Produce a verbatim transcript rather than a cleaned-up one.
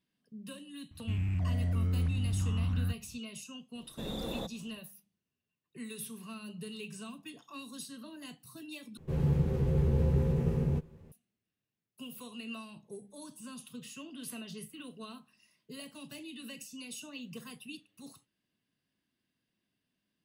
donne le ton à la campagne nationale de vaccination contre le Covid dix-neuf. Le souverain donne l'exemple en recevant la première dose. Conformément aux hautes instructions de Sa Majesté le Roi, la campagne de vaccination est gratuite pour